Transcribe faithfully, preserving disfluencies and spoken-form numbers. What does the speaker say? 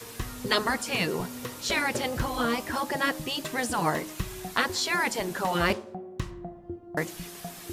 Number two. Sheraton Kauai Coconut Beach Resort. At Sheraton Kauai